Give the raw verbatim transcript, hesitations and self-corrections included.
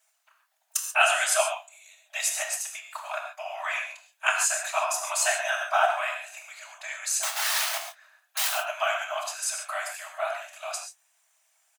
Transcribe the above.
As a result, this tends to be quite a boring asset class. I'm not saying that in a bad way. I think we can all do is sell at the moment after the sort of growth fuel rally of the last